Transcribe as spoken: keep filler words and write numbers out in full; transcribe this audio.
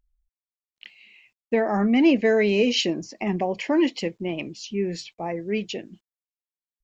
There are many variations and alternative names used by region.